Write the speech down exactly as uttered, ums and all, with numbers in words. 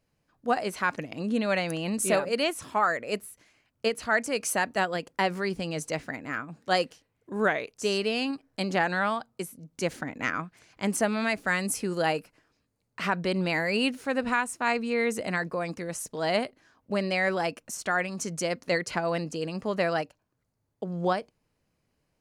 what is happening. You know what I mean? So yeah. it is hard. It's it's hard to accept that like everything is different now. Like right. dating in general is different now. And some of my friends who like have been married for the past five years and are going through a split, when they're like starting to dip their toe in the dating pool, they're like, what